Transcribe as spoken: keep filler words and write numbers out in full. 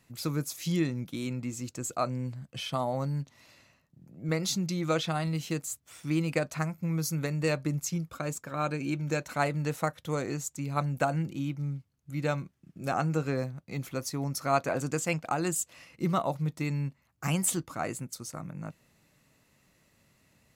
So wird es vielen gehen, die sich das anschauen. Menschen, die wahrscheinlich jetzt weniger tanken müssen, wenn der Benzinpreis gerade eben der treibende Faktor ist, die haben dann eben wieder eine andere Inflationsrate. Also das hängt alles immer auch mit den Einzelpreisen zusammen.